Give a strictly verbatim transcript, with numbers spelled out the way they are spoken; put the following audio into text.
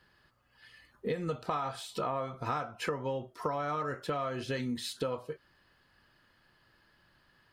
In the past, I've had trouble prioritizing stuff.